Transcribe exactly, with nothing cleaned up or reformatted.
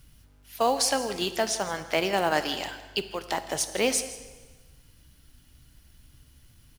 Fou sebollit al cementeri de l'abadia i portat després